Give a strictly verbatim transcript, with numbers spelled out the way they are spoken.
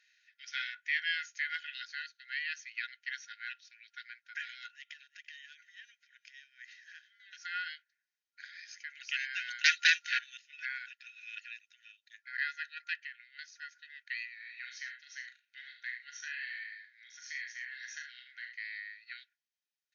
O sea, tienes, tienes relaciones con ellas y ya no quieres saber absolutamente nada. Pero de que no te cayeron bien o por qué, güey. O sea, es que no sé. Te das de cuenta que no, es, es como que yo siento así, bueno, tengo ese, no sé si decir ese don de que yo